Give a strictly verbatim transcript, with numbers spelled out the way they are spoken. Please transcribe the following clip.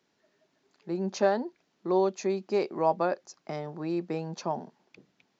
Lin Chen Loh Choo Kiat Robert and Wee Beng Chong